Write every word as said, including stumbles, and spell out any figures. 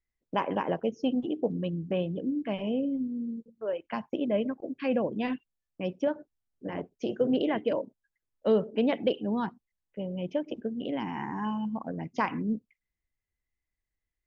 đại loại là cái suy nghĩ của mình về những cái người ca sĩ đấy nó cũng thay đổi nha. Ngày trước là chị cứ nghĩ là kiểu, ừ cái nhận định đúng rồi, cái ngày trước chị cứ nghĩ là họ là chảnh,